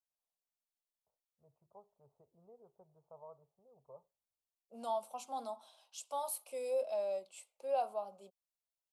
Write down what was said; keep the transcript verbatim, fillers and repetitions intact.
Mais tu penses que c'est inné le fait de savoir dessiner ou pas? Non, franchement, non. Je pense que euh, tu peux avoir des